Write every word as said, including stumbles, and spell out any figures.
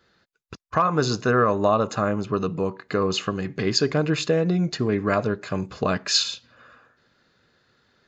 The problem is, is there are a lot of times where the book goes from a basic understanding to a rather complex